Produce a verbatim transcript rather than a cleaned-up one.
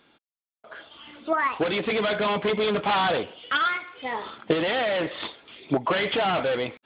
What? What do you think about going pee-pee in the potty? Awesome. It is. Well, great job, baby.